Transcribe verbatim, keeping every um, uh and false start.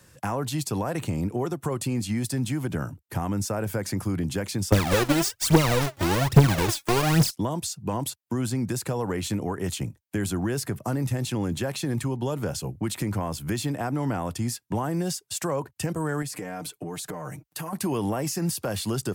Allergies to lidocaine or the proteins used in Juvederm. Common side effects include injection site redness, swelling, tenderness, fullness, lumps, bumps, bruising, discoloration, or itching. There's a risk of unintentional injection into a blood vessel, which can cause vision abnormalities, blindness, stroke, temporary scabs, or scarring. Talk to a licensed specialist of